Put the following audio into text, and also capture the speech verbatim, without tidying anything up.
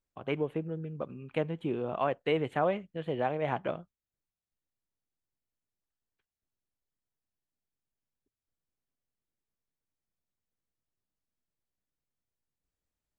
có tên bộ phim luôn, mình bấm kèm theo chữ o ét tê về sau ấy nó sẽ ra cái bài hát đó.